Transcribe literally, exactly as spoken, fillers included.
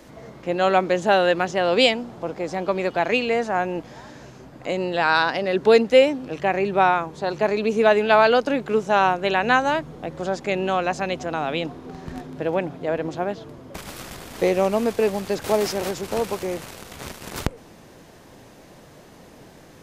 que no lo han pensado demasiado bien, porque se han comido carriles, han, en, la, en el puente el carril va, o sea, el carril bici va de un lado al otro y cruza de la nada, hay cosas que no las han hecho nada bien, pero bueno, ya veremos a ver. Pero no me preguntes cuál es el resultado porque